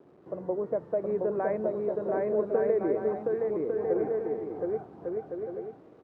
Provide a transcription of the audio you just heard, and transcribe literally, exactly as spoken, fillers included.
पण बघू शकता की इथं लाईन लाईन लाईन